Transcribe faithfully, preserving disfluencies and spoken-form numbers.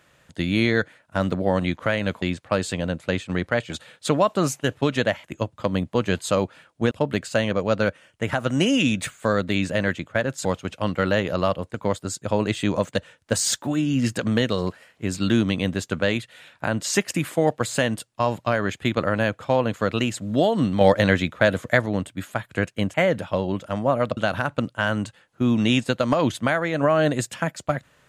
the year and the war in Ukraine, these pricing and inflationary pressures. So what does the budget, the upcoming budget, so with public saying about whether they have a need for these energy credit sources, which underlay a lot of, of course, this whole issue of the, the squeezed middle is looming in this debate. And sixty-four percent of Irish people are now calling for at least one more energy credit for everyone to be factored into head hold. And what are the, that happen and who needs it the most? Marion Ryan is tax back.